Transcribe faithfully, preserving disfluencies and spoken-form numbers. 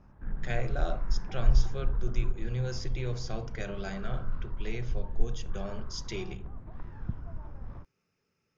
Kayla transferred to the University of South Carolina to play for coach Dawn Staley.